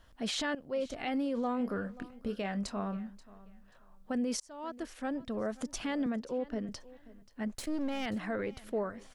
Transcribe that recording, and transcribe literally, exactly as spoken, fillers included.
"I shan't wait any longer," be- began Tom, when they saw the front door of the tenement opened, and two men hurried forth.